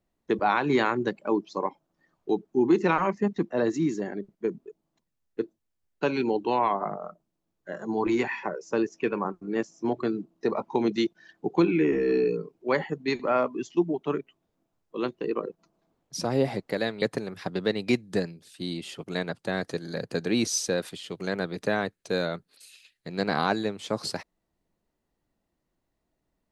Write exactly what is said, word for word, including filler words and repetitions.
بتبقى عاليه عندك قوي بصراحه. وب- وبيئه العمل فيها بتبقى لذيذه يعني، ب- ب- بتخلي الموضوع آه، مريح سلس كده مع الناس، ممكن تبقى كوميدي، وكل واحد بيبقى باسلوبه وطريقته. ولا انت ايه رايك؟ صحيح الكلام. جت اللي محبباني جدا في الشغلانة بتاعة التدريس، في الشغلانة بتاعة آه، إن أنا أعلم شخص